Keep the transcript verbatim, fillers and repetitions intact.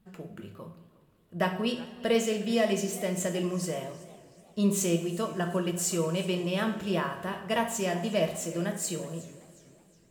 pubblico. Da qui prese il via l'esistenza del museo. In seguito la collezione venne ampliata grazie a diverse donazioni